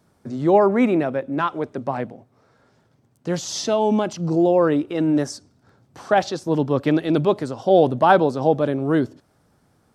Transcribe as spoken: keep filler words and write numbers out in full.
with your reading of it, not with the Bible. There's so much glory in this precious little book, in the, in the book as a whole, the Bible as a whole, but in Ruth.